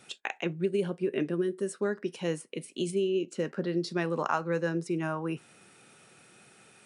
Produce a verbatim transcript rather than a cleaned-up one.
I really help you implement this work because it's easy to put it into my little algorithms. You know, we